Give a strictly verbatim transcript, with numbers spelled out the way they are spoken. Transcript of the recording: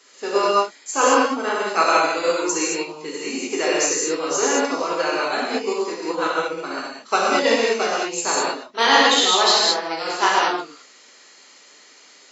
سلام می‌کنم به خبرنگار حوزه محیط زیست که در استودیو حاضرم تا ما رو در روند گفتگو همراه می‌کنند. خانم الهی فاطمی سلام. منم به شما و شنوندگان سلام.